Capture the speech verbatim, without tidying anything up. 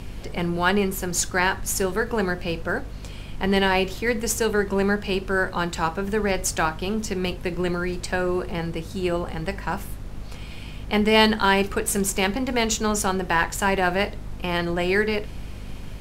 and one in some scrap silver glimmer paper. And then I adhered the silver glimmer paper on top of the red stocking to make the glimmery toe and the heel and the cuff. And then I put some Stampin' Dimensionals on the back side of it and layered it.